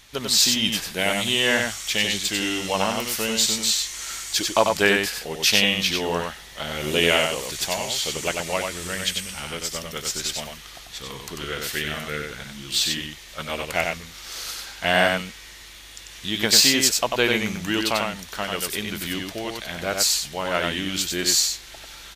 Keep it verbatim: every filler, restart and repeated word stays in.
them seed down here, change it to one hundred for instance, to update or change your uh, layout of the tiles. So the black and white arrangement, how that's done, that's this one. So put it at three hundred and you'll see another pattern. And you can see it's updating in real time kind of in the viewport, and that's why I use this